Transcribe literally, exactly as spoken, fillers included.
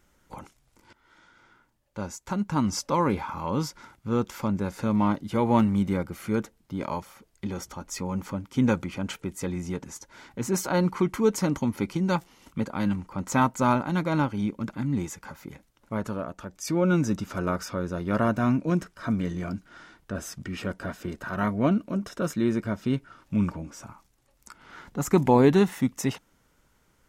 Das Tantan Story House wird von der Firma Jowon Media geführt, die auf Illustration von Kinderbüchern spezialisiert ist. Es ist ein Kulturzentrum für Kinder mit einem Konzertsaal, einer Galerie und einem Lesecafé. Weitere Attraktionen sind die Verlagshäuser Yoradang und Chameleon, das Büchercafé Taragwon und das Lesecafé Mungongsa. Das Gebäude fügt sich